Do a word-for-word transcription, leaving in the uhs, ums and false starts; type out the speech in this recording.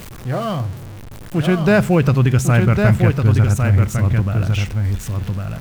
Ja. Úgyhogy ja. de folytatódik a Cyberpunk kétezer-hetvenhét szardobálás.